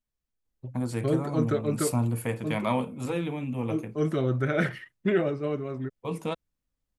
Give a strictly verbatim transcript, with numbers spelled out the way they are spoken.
حاجة زي كده قلت قلت من قلت السنة اللي فاتت، يعني قلت أو زي اليومين دول قلت كده. قلت اوديها وازود وزني. قلت لا،